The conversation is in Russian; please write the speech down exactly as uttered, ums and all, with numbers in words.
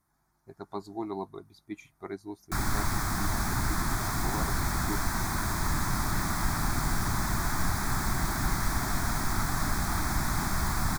Это позволило бы обеспечить производство лекарств и медицинских товаров надежностью.